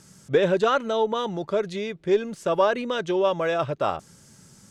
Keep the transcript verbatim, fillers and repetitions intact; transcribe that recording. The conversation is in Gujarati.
બે હજાર નવમાં મુખર્જી ફિલ્મ સવારીમાં જોવા મળ્યા હતા.